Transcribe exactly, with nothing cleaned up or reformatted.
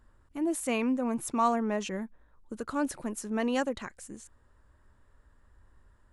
and the same, though in smaller measure, was the consequence of many other taxes.